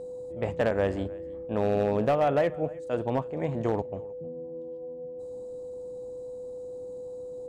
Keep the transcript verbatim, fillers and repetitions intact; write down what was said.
بهتره راځي. نو دغه لایټ وو تاسو په مخ کې مې جوړ کړو.